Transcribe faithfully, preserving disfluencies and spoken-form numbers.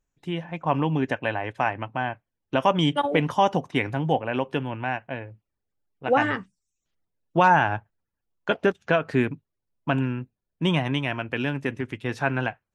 ที่ให้ความร่วมมือจากหลายๆฝ่ายมากๆแล้วก็มีเราเป็นข้อถกเถียงทั้งบวกและลบจำนวนมากเออละกัว่านว่าก็ก็ก็คือมันนี่ไงนี่ไงมันเป็นเรื่อง gentrification นั่นแหละ